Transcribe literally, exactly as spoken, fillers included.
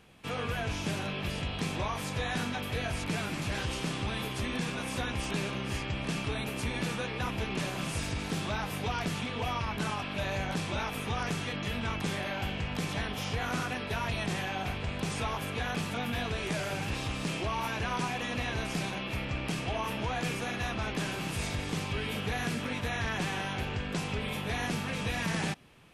The Russians, lost in the discontent, cling to the senses, cling to the nothingness. Laugh like you are not there, laugh like you do not care. Tension and dying hair, soft and familiar, wide-eyed and innocent, warm waves and eminence. Breathe in, breathe in.